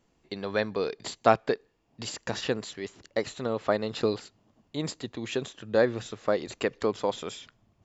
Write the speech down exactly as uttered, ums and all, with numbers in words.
In November, it started discussions with external financials institutions to diversify its capital sources.